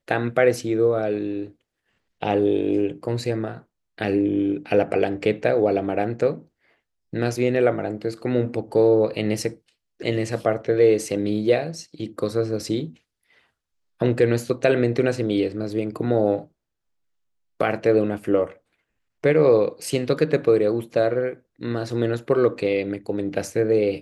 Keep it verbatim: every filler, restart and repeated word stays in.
tan parecido al, al, ¿cómo se llama? Al, a la palanqueta o al amaranto. Más bien el amaranto es como un poco en ese, en esa parte de semillas y cosas así, aunque no es totalmente una semilla, es más bien como parte de una flor. Pero siento que te podría gustar más o menos por lo que me comentaste de